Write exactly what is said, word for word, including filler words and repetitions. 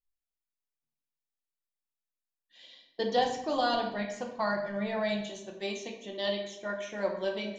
The Descalada breaks apart and rearranges the basic genetic structure of living